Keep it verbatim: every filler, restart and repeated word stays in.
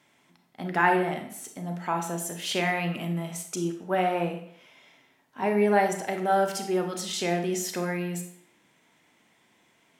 and guidance in the process of sharing in this deep way, I realized I love to be able to share these stories